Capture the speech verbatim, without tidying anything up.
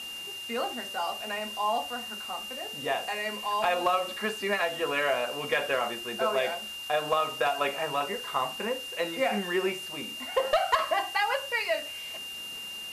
feeling herself, and I am all for her confidence. Yes. And I am all I loved Christina Aguilera. We'll get there, obviously, but, oh, like, yeah. I loved that, like, I love your confidence, and you yeah. seem really sweet. That was pretty good.